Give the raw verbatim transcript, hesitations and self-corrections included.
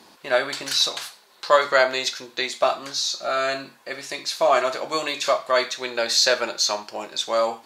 you know, we can sort of program these these buttons and everything's fine. I, I will need to upgrade to Windows seven at some point as well.